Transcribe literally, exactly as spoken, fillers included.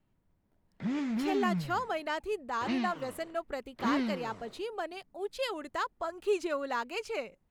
છેલ્લા છ મહિનાથી દારૂના વ્યસનનો પ્રતિકાર કર્યા પછી મને ઊંચે ઉડતા પંખી જેવું લાગે છે.